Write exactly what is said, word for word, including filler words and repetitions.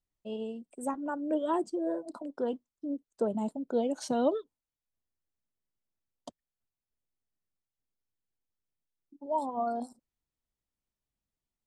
Ê, dăm năm nữa chứ không cưới, tuổi này không cưới được sớm. Đúng rồi.